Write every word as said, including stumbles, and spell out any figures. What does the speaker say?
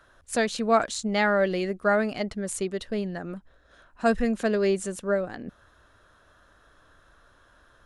so she watched narrowly the growing intimacy between them, hoping for Louise's ruin.